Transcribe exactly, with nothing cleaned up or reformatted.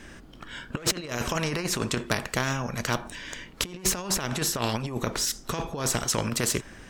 โดยเฉลี่ยข้อนี้ได้ ศูนย์จุดแปดเก้า นะครับ Key Result สามจุดสอง อยู่กับครอบครัวสะสมเจ็ดสิบ